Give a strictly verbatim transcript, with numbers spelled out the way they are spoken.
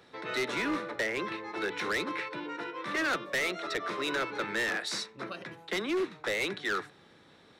Did you bank the drink? Get a bank to clean up the mess. What? Can you bank your